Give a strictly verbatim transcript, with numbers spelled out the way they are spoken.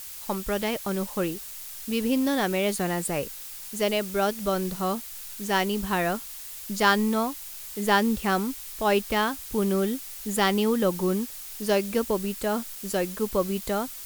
সম্প্ৰদায় অনুসৰি বিভিন্ন নামেৰে জনা যায়, যেনে ব্ৰতবন্ধ, জানিভাৰহ, জান্য, জানধ্যাম, পইতা, পুনুল, জানেউ লগুন, যজ্ঞোপৱিতঃ, যজ্ঞোপৱিত